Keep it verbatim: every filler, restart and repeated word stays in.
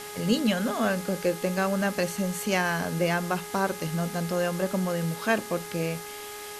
el niño, ¿no? El Que que tenga una presencia de ambas partes, ¿no? Tanto de hombre como de mujer, porque